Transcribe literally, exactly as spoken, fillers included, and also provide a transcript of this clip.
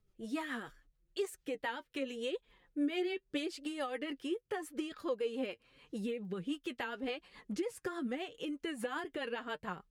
یاہ! اس کتاب کے لیے میرے پیشگی آرڈر کی تصدیق ہو گئی ہے۔ یہ وہی کتاب ہے جس کا میں انتظار کر رہا تھا۔